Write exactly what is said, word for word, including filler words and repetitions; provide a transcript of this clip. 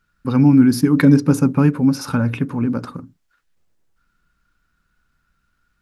Vraiment, ne laisser aucun espace à Paris, pour moi, ce sera la clé pour les battre.